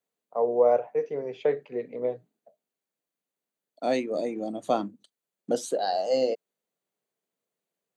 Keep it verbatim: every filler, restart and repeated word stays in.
أو رحلتي من الشك للإيمان. أيوه، أيوه، أنا فاهمِك، بس آآ